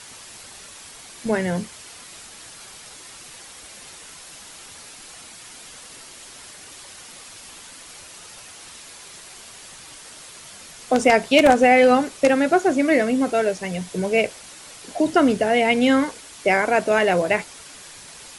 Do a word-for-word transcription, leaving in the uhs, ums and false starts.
Bueno, o sea, quiero hacer algo, pero me pasa siempre lo mismo todos los años, como que justo a mitad de año te agarra toda la vorágine.